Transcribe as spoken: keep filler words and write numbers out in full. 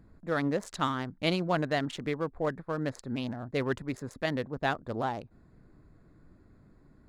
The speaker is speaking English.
During this time, any one of them should be reported for a misdemeanor. They were to be suspended without delay.